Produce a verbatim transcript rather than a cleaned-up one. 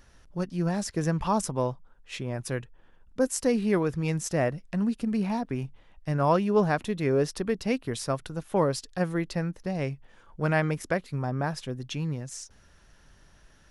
"What you ask is impossible," she answered. "But stay here with me instead, and we can be happy, and all you will have to do is to betake yourself to the forest every tenth day, when I am expecting my master the genius."